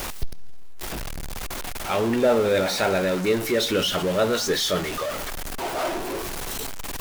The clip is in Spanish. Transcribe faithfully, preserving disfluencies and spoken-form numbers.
A un lado de la sala de audiencias los abogados de Sony Corp.